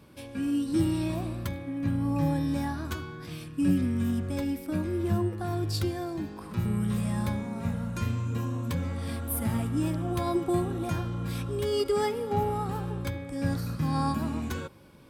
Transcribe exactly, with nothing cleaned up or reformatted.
雨夜落了，雨里被风拥抱就哭了，再也忘不了你对我的好。